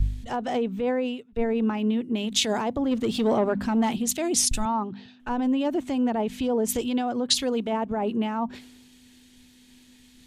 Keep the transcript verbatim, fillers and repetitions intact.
of a very, very minute nature. I believe that he will overcome that. He's very strong. Um, and the other thing that I feel is that, you know, it looks really bad right now.